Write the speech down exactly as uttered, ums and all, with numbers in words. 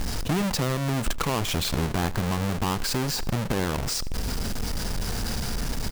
He in turn moved cautiously back among the boxes and barrels.